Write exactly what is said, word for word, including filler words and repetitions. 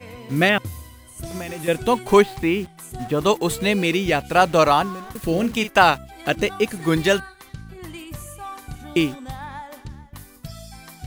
ਮੈਂ ਮੈਨੇਜਰ ਤੋਂ ਖੁਸ਼ ਸੀ ਜਦੋਂ ਉਸਨੇ ਮੇਰੀ ਯਾਤਰਾ ਦੌਰਾਨ ਮੈਨੂੰ ਫੋਨ ਕੀਤਾ ਅਤੇ ਇੱਕ ਗੁੰਝਲ